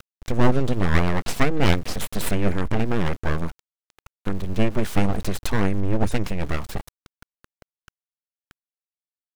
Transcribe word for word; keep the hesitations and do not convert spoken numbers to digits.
dwell in denial, it's firmly anxious to see you happily married, brother, and indeed we feel it is time you were thinking about it.